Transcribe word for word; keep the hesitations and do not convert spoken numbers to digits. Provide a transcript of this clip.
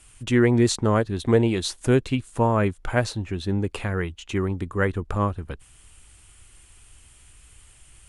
During this night, as many as thirty-five passengers in the carriage during the greater part of it.